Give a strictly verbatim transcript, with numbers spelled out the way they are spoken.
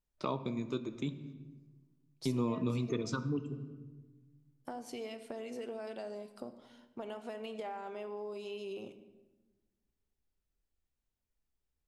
Estamos pendientes de ti y Sí, no, nos así interesas es. mucho. Así es, Ferny, se los agradezco. Bueno, Ferny, ya me voy